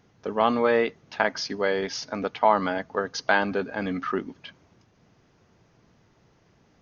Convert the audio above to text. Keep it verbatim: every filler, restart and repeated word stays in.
The runway, taxiways and the tarmac were expanded and improved.